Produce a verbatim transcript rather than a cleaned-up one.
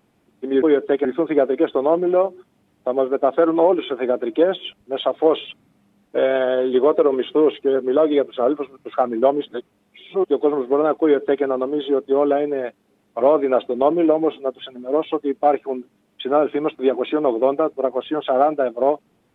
δημιουργούν και λυθούν θυγατρικές στον Όμιλο, θα μας μεταφέρουν όλους τους θυγατρικές με σαφώς ε, λιγότερο μισθούς, και μιλάω και για τους αλήφους, τους χαμηλόμισθους, και ο κόσμος μπορεί να ακούει ΕΤΕ και να νομίζει ότι όλα είναι ρόδινα στον Όμιλο, όμως να τους ενημερώσω ότι υπάρχουν συνάδελφοί μας του διακόσια ογδόντα, τριακόσια σαράντα ευρώ